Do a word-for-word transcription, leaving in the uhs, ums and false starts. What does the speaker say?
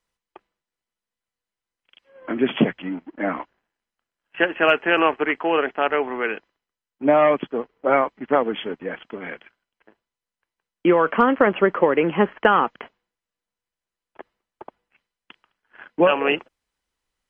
I'm just checking out. Shall, shall I turn off the recorder and start over with it? No, it's still, well, you probably should. Yes, go ahead. Your conference recording has stopped. Well,